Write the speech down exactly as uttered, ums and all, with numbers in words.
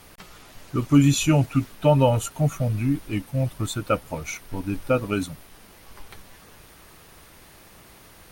L'opposition toutes tendances confondues est contre cette approche, pour des tas de raisons.